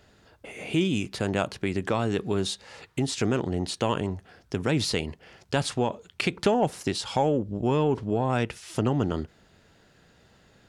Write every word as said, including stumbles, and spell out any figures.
He turned out to be the guy that was instrumental in starting the rave scene. That's what kicked off this whole worldwide phenomenon.